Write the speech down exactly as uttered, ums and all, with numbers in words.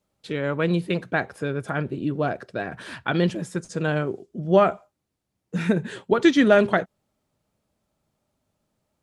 When you think back to the time that you worked there, I'm interested to know what what did you learn quite